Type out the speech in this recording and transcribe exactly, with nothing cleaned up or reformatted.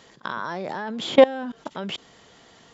I I'm sure I'm